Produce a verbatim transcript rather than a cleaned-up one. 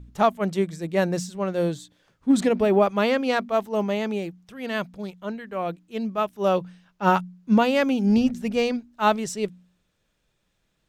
tough one, too, because, again, this is one of those who's going to play what. Miami at Buffalo. Miami a three and a half point underdog in Buffalo. Uh, Miami needs the game. Obviously, if